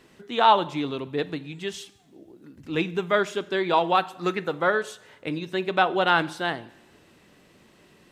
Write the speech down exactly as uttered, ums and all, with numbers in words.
theology a little bit, but you just leave the verse up there. Y'all watch, look at the verse, and you think about what I'm saying.